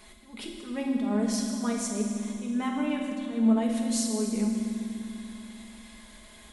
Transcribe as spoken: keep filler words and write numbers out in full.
You will keep the ring, Doris, for my sake, in memory of the time when I first saw you.